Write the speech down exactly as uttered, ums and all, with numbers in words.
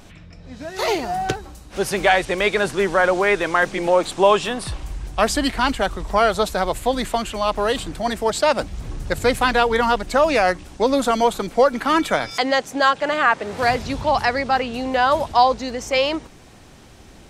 Damn! Listen, guys, they're making us leave right away. There might be more explosions. Our city contract requires us to have a fully functional operation twenty-four seven. If they find out we don't have a tow yard, we'll lose our most important contract. And that's not gonna happen. Perez, you call everybody you know, I'll do the same.